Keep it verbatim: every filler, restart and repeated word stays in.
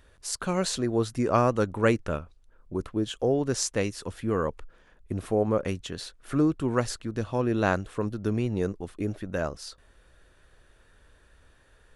Scarcely was the ardor greater with which all the states of Europe in former ages flew to rescue the Holy Land from the dominion of infidels.